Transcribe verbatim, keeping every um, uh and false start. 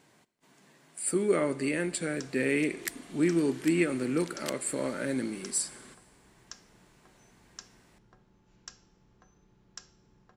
Throughout the entire day, we will be on the lookout for our enemies.